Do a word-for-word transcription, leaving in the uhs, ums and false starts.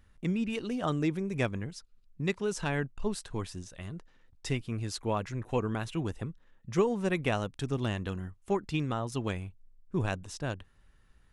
Immediately on leaving the governor's, Nicholas hired post horses and, taking his squadron quartermaster with him, drove at a gallop to the landowner fourteen miles away, who had the stud.